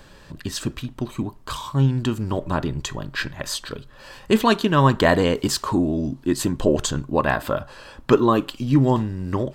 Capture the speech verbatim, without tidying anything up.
is for people who are kind of not that into ancient history. If, like, you know, I get it, it's cool, it's important, whatever, but, like, you are not